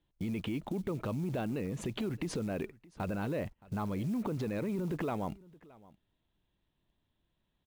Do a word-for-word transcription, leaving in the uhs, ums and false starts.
இன்னைக்கு கூட்டம் கம்மிதான்னு செக்யூரிட்டி சொன்னாரு. அதனால நாம இன்னும் கொஞ்ச நேரம் இருந்துக்கலாமாம்.